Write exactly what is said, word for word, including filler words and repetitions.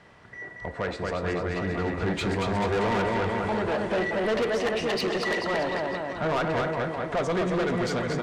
Operations like these, these little creatures like hardly alive. Oh, they did actually just quick word. Oh, okay, okay. Guys, I need to let them for a second.